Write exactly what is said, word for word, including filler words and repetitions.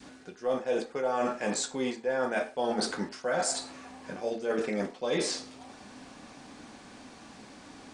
The drum head is put on and squeezed down, that foam is compressed and holds everything in place.